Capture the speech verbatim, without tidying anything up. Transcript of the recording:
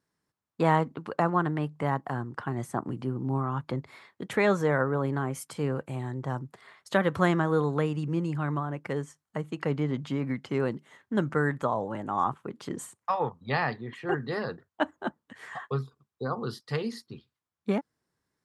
Yeah, I b I wanna make that, um, kinda something we do more often. The trails there are really nice too, and, um, started playing my little lady mini harmonicas. I think I did a jig or two, and and the birds all went off, which is Oh, yeah, you sure did. That was that was tasty. Yeah.